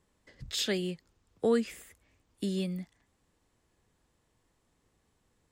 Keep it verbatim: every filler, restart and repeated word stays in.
tri wyth un